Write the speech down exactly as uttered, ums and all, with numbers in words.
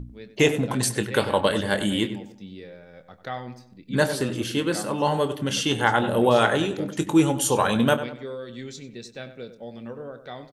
كيف ممكن نستهلك الكهرباء إلها إيد؟ نفس الإشي، بس اللهم بتمشيها على الأواعي وبتكويهم بسرعة، يعني ما ب...